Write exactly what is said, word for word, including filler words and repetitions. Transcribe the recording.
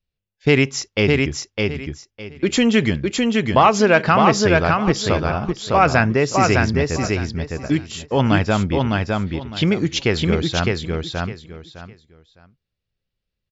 Ferit Edgü. Edgü. Üçüncü gün. Üçüncü gün. Bazı rakam bazı ve sayılar, rakam ve sayılar kutsal, bazen de size bazen hizmet, size eder. hizmet eder. Üç onlardan bir. Onlardan bir. Kimi üç kez kimi görsem, üç kez görsem,